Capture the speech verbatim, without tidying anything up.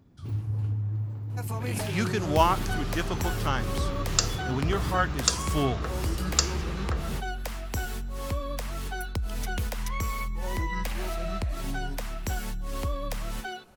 You can walk through difficult times, and when your heart is full,